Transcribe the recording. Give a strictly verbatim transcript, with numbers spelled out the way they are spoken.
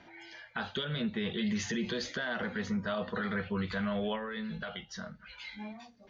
Actualmente el distrito está representado por el Republicano Warren Davidson.